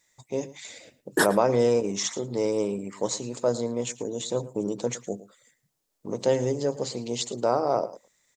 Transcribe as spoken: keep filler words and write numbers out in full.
Porque eu trabalhei, estudei, consegui fazer minhas coisas tranquilo. Então, tipo, muitas vezes eu conseguia estudar.